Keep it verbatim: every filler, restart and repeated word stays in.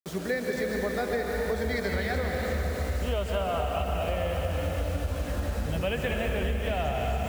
Suplentes, siendo importante, ¿vos sentís que te extrañaron? Sí, o sea, eh, me parece que en esta Olimpia